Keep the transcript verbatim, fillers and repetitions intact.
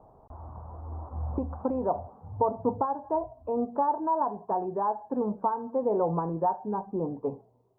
Sigfrido, por su parte, encarna la vitalidad triunfante de la humanidad naciente.